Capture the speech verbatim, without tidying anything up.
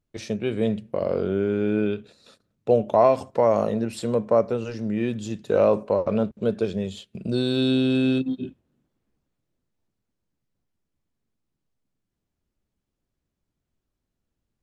cento e vinte pá. eh, para um carro, pá, ainda por cima, pá, tens os miúdos e tal, pá, não te metas nisso. Eh,